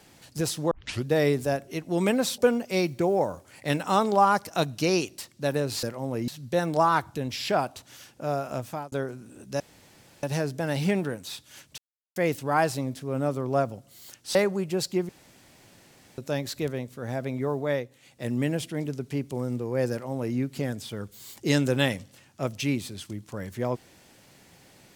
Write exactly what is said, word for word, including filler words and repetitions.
this word today, that it will open a door and unlock a gate that has only been locked and shut, uh, Father, that, that has been a hindrance to faith rising to another level. Say we just give you the thanksgiving for having your way and ministering to the people in the way that only you can, sir. In the name of Jesus, we pray. If y'all